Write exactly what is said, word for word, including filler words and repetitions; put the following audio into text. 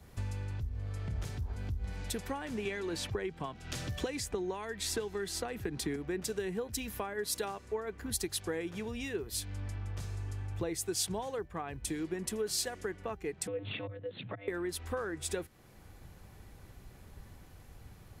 To prime the airless spray pump, place the large silver siphon tube into the Hilti Firestop or acoustic spray you will use. Place the smaller prime tube into a separate bucket to ensure the sprayer is purged of